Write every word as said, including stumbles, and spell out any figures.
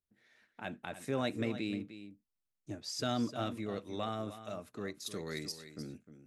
I, I feel like maybe, you know, some of your love of great stories from